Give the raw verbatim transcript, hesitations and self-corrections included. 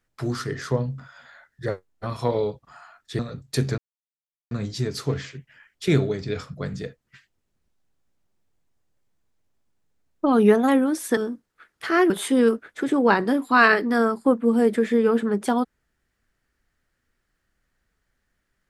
补水霜，然然后这样这等等一系列措施，这个我也觉得很关键。哦，原来如此。他有去出去玩的话，那会不会就是有什么交